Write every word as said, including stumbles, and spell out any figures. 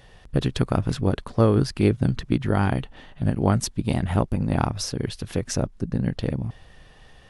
Pedro took off his wet clothes, gave them to be dried, and at once began helping the officers to fix up the dinner table.